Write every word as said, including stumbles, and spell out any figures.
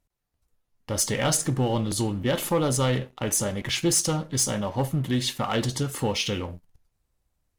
Dass der erstgeborene Sohn wertvoller sei als seine Geschwister, ist eine hoffentlich veraltete Vorstellung.